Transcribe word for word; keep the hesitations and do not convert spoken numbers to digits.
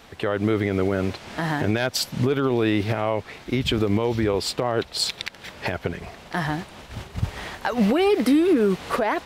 backyard moving in the wind. Uh-huh. And that's literally how each of the mobiles starts happening. Uh-huh. Uh, where do you crab